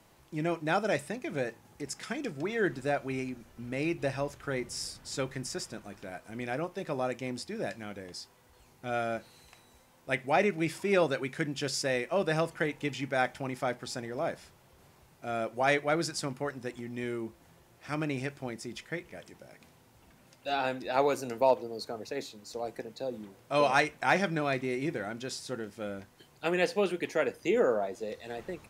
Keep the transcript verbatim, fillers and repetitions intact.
You know, now that I think of it, it's kind of weird that we made the health crates so consistent like that. I mean, I don't think a lot of games do that nowadays. Uh, like, why did we feel that we couldn't just say, oh, the health crate gives you back twenty-five percent of your life? Uh, why, why was it so important that you knew how many hit points each crate got you back? Um, I wasn't involved in those conversations, so I couldn't tell you. Oh, I, I have no idea either. I'm just sort of... Uh... I mean, I suppose we could try to theorize it, and I think